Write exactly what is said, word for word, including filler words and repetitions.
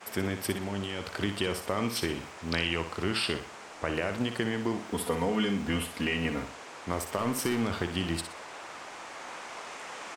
торжественной церемонии открытия станции на ее крыше полярниками был установлен бюст Ленина. На станции находились